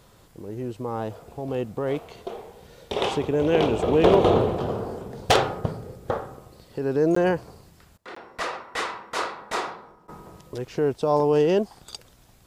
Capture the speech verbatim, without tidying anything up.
I'm going to use my homemade brake, stick it in there and just wiggle, hit it in there, make sure it's all the way in.